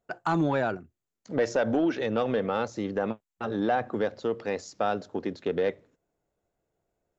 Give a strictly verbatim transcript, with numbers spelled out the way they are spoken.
à Montréal? Bien, ça bouge énormément. C'est évidemment la couverture principale du côté du Québec.